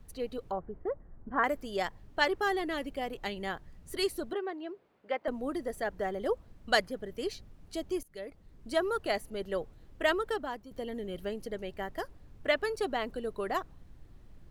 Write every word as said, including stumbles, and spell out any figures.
administrative officer, భారతీయ పరిపాలనాధికారి అయిన శ్రీ సుబ్రహ్మణ్యం గత మూడు దశాబ్దాలలో మధ్యప్రదేశ్, ఛత్తీస్గఢ్, జమ్మూ కాశ్మీర్లో ప్రముఖ బాధ్యతలను నిర్వహించడమే కాక ప్రపంచ బ్యాంకులో కూడా